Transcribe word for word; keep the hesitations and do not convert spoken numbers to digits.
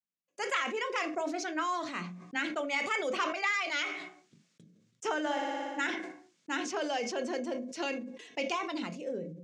จะจ๋าพี่ต้องการ professional ค่ะนะตรงเนี้ยถ้าหนูทำไม่ได้นะเชิญเลยนะนะเชิญเลยเชิญเชิญเชิญเชิญไปแก้ปัญหาที่อื่น